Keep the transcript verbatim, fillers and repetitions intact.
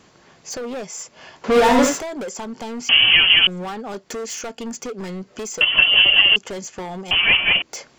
So yes, we understand that sometimes one or two striking statements pieces transform and